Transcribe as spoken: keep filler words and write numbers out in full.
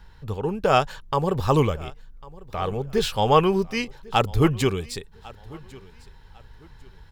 ধরনটা আমার ভালো লাগে। তার মধ্যে সমানুভূতি আর ধৈর্য রয়েছে।